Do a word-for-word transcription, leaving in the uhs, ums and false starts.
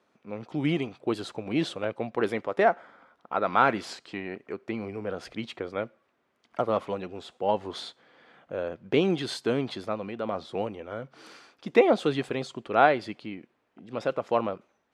não incluírem coisas como isso, né? Como, por exemplo, até a, a Damares, que eu tenho inúmeras críticas, né? Ela estava falando de alguns povos é, bem distantes, lá no meio da Amazônia, né? Que têm as suas diferenças culturais e que, de uma certa forma,